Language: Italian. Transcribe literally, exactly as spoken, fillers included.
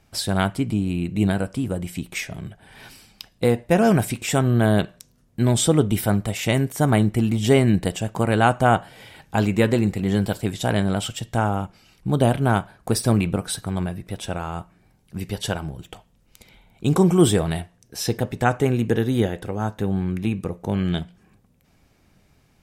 appassionati di, di narrativa, di fiction. Eh, però è una fiction eh, non solo di fantascienza, ma intelligente, cioè correlata all'idea dell'intelligenza artificiale nella società moderna. Questo è un libro che secondo me vi piacerà, vi piacerà molto. In conclusione, se capitate in libreria e trovate un libro con